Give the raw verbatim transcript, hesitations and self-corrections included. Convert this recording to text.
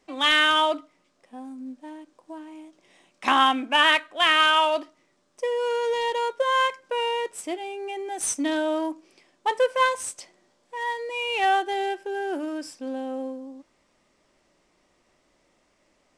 loud. Come back quiet. Come back loud. Two little blackbirds sitting in the snow. One flew fast and the other flew slow.